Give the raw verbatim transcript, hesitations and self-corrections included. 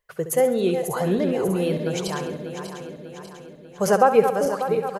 chwyceni jej kuchennymi umiejętnościami. Po zabawie w kuchni